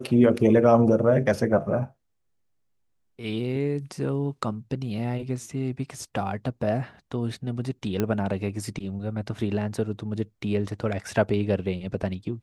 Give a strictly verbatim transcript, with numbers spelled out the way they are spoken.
कि अकेले काम कर रहा है, कैसे कर रहा है? ये जो कंपनी है आई गेस ये भी एक स्टार्टअप है। तो उसने मुझे टीएल बना रखा है किसी टीम का। मैं तो फ्रीलांसर हूँ तो मुझे टीएल से थोड़ा एक्स्ट्रा पे कर रहे हैं, पता नहीं क्यों।